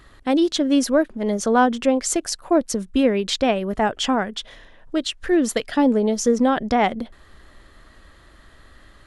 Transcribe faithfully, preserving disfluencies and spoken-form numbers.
and each of these workmen is allowed to drink six quarts of beer each day without charge, which proves that kindliness is not dead.